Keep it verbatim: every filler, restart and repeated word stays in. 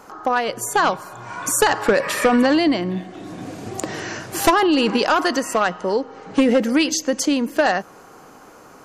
by itself, separate from the linen. Finally, the other disciple, who had reached the tomb first,